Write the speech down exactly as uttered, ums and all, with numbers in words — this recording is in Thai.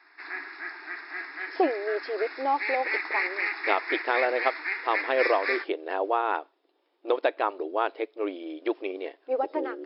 สิ่งมีชีวิตนอกโลกอีกครั้งหนึ่งครับอีกครั้งแล้วนะครับทำให้เราได้เห็นแล้วว่านวัตกรรมหรือว่าเทคโนโลยียุคนี้เนี่ยวิวัฒนา